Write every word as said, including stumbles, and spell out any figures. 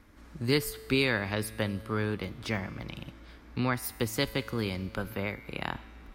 This beer has been brewed in Germany, more specifically in Bavaria.